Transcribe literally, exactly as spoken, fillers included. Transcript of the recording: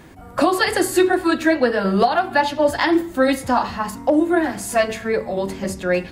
Coleslaw is a superfood drink with a lot of vegetables and fruits that has over a century-old history.